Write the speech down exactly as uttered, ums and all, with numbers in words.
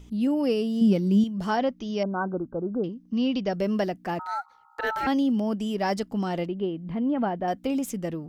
ಯುಎಇಯಲ್ಲಿ ಭಾರತೀಯ ನಾಗರಿಕರಿಗೆ ನೀಡಿದ ಬೆಂಬಲಕ್ಕಾಗಿ ಪ್ರಧಾನಿ ಮೋದಿ ರಾಜಕುಮಾರರಿಗೆ ಧನ್ಯವಾದ ತಿಳಿಸಿದರು.